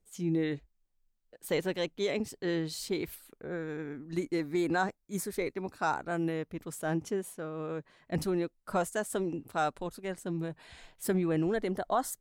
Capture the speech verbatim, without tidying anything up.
sine stats- og regeringschef øh, venner i Socialdemokraterne, Pedro Sanchez og Antonio Costa som, fra Portugal, som, som jo er nogle af dem, der også